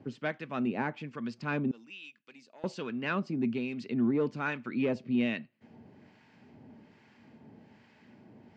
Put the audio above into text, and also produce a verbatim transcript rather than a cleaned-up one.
perspective on the action from his time in the league, but he's also announcing the games in real time for E S P N.